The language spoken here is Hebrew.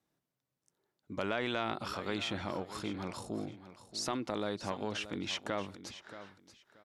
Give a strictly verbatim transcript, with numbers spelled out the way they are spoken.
בלילה, אחרי שהאורחים הלכו, שמת לה את הראש ונשכבת,